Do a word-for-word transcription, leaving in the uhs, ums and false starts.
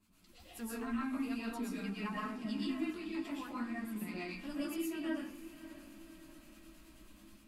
So we're not going to be able to give that back. Even if we can catch four minutes today, at least we know that